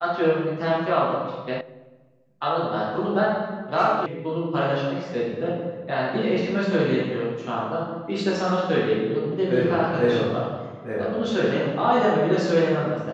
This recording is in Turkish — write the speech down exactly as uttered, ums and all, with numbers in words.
Atıyorum interneti aldım işte. Anladım ben. Bunu ben rahat bir şekilde bunu paylaşmak istediğimde yani bir eşime söyleyebiliyorum şu anda. Bir işte sana söyleyebiliyorum. Bir de bir iki Evet, arkadaşım var. eyvallah, Ya bunu eyvallah. söyleyeyim. Aileme bile söylemem mesela.